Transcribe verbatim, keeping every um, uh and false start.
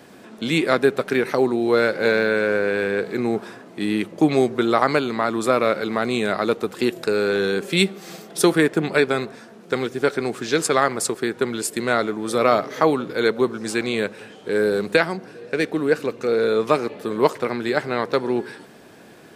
لأعداد تقرير حاولوا أنه يقوموا بالعمل مع الوزارة المعنية على التدقيق فيه. سوف يتم أيضا تم الاتفاق أنه في الجلسة العامة سوف يتم الاستماع للوزراء حول الأبواب الميزانية متاعهم. هذا كله يخلق ضغط الوقت رغم اللي احنا نعتبره